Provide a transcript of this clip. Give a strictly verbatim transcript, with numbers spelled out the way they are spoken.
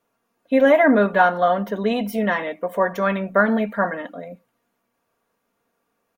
He later moved on loan to Leeds United before joining Burnley permanently.